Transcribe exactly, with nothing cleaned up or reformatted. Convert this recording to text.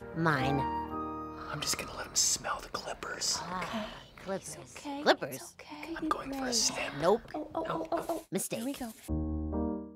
Mine. I'm just gonna let him smell the clippers. Okay. Clippers. It's okay. Clippers. It's okay. I'm going for a snap. Nope. Oh, oh, nope. Oh, oh, oh. Mistake. Here we go.